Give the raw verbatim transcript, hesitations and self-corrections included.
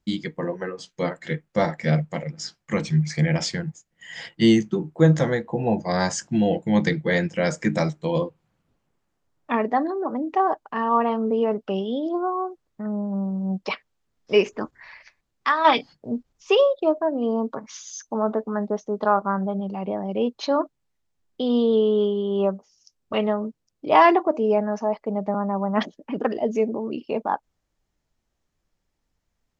y que por lo menos pueda, cre- pueda quedar para las próximas generaciones. Y tú cuéntame cómo vas, cómo, cómo te encuentras, qué tal todo. A ver, dame un momento. Ahora envío el pedido. Mm, ya, listo. Ah, sí, yo también, pues, como te comenté, estoy trabajando en el área de derecho y, bueno, ya lo cotidiano, sabes que no tengo una buena relación con mi jefa.